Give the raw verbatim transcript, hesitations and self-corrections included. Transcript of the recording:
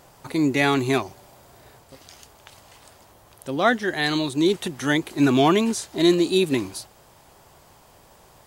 walking downhill. The larger animals need to drink in the mornings and in the evenings.